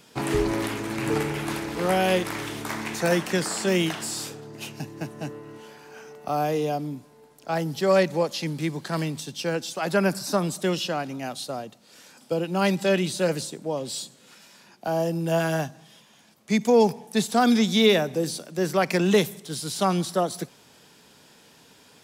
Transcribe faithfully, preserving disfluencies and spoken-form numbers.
Great. Take a seat. I, um, I enjoyed watching people come into church. I don't know if the sun's still shining outside, but at nine thirty service it was. And uh, people, this time of the year, there's, there's like a lift as the sun starts to